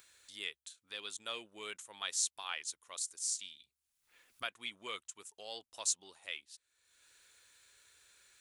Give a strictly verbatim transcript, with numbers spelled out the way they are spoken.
Yet there was no word from my spies across the sea, but we worked with all possible haste.